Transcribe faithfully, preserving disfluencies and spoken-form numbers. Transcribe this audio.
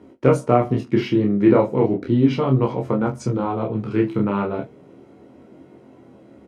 Das darf nicht geschehen, weder auf europäischer noch auf nationaler und regionaler